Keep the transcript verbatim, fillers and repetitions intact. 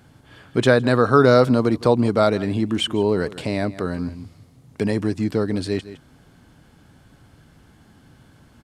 which I had never heard of. Nobody told me about it in Hebrew school or at camp or in B'nai B'rith youth organization.